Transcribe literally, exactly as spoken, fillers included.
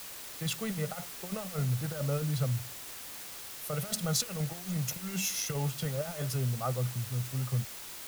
det er sgu egentlig ret underholdende, det der med ligesom, for det første, man ser nogle gode sådan, trylleshows, ting, og jeg har altid egentlig meget godt kunne sådan noget tryllekunst.